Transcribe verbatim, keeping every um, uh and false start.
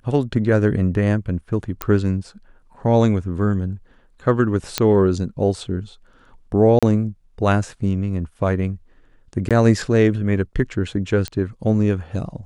huddled together in damp and filthy prisons, crawling with vermin, covered with sores and ulcers, brawling, blaspheming, and fighting, the galley slaves made a picture suggestive only of hell.